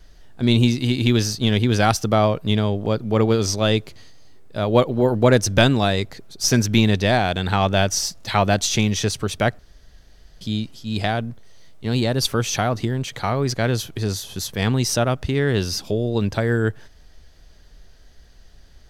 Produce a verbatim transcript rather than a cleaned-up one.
I mean, he, he he was you know he was asked about you know what what it was like, uh, what what it's been like since being a dad, and how that's how that's changed his perspective. He he had you know he had his first child here in Chicago. He's got his his, his family set up here. His whole entire